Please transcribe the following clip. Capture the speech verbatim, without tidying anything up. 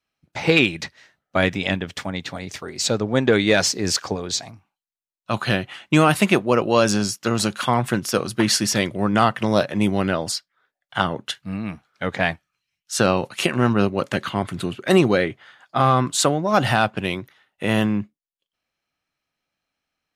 paid by the end of twenty twenty-three. So the window, yes, is closing. Okay. You know, I think it, what it was is there was a conference that was basically saying, we're not going to let anyone else out. Mm, okay. So I can't remember what that conference was. But anyway, um, so a lot happening. And